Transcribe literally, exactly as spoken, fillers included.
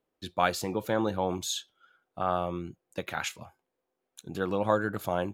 buy single family homes um, that cash flow. They're a little harder to find,